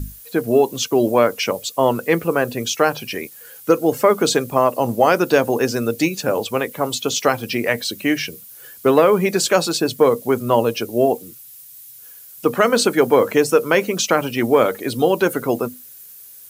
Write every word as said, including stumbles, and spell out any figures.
Wharton School workshops on implementing strategy that will focus in part on why the devil is in the details when it comes to strategy execution. Below, he discusses his book With Knowledge at Wharton. The premise of your book is that making strategy work is more difficult than